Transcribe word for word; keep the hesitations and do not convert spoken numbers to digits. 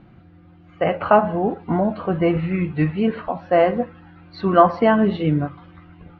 Ses travaux montrent des vues de villes françaises sous l'Ancien Régime.